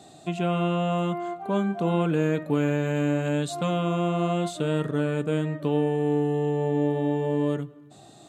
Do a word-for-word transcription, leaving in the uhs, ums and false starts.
Quanto le cuesta ser redentor.